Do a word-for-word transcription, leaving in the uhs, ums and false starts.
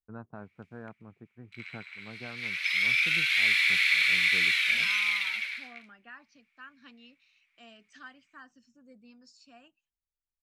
Üstüne felsefe yapma fikri hiç aklıma gelmemişti. Nasıl bir felsefe öncelikle? Ya sorma gerçekten hani e, tarih felsefesi dediğimiz şey